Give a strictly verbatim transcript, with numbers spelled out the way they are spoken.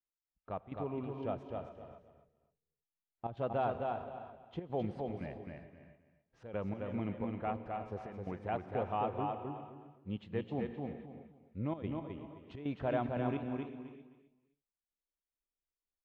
Capitolul șase. Așadar, ce vom spune? Să rămânem în păcat ca să se înmulțească harul? Nici de cum. Noi, cei care am murit,